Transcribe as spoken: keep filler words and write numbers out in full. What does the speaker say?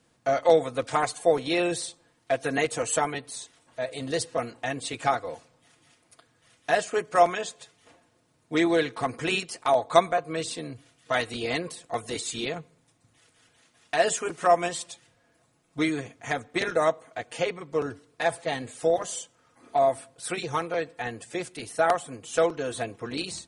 uh, over the past four years at the NATO summits uh, in Lisbon and Chicago. As we promised, we will complete our combat mission by the end of this year. As we promised, we have built up a capable Afghan force of three hundred fifty thousand soldiers and police